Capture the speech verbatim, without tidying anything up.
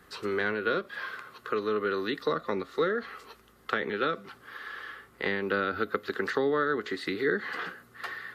To mount it up, put a little bit of leak lock on the flare, tighten it up, and uh, hook up the control wire, which you see here.